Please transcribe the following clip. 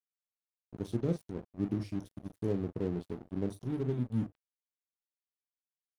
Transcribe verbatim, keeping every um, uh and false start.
Государства, ведущие экспедиционный промысел, демонстрировали гибкость.